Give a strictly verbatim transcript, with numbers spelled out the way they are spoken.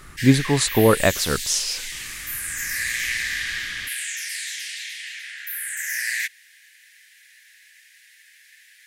Musical score excerpts.